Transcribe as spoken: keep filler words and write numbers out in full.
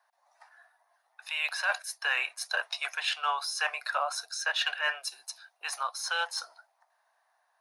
The exact date that the original semi-caste succession ended is not certain.